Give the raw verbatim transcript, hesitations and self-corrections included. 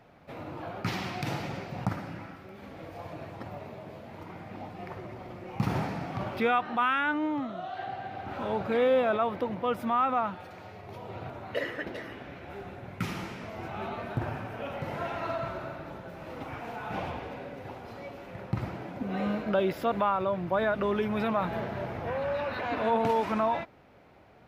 chưa băng. Ok, lâu tung pulse smart vào. Đầy shot ba lông với đô linh mới xem vào. Ô, cái nó